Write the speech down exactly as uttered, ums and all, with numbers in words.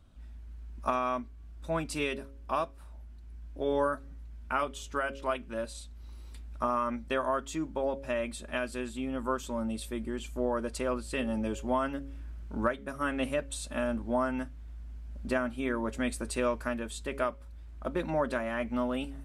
uh, pointed up or outstretched like this. Um, there are two ball pegs, as is universal in these figures, for the tail to sit in, and there's one right behind the hips and one down here, which makes the tail kind of stick up a bit more diagonally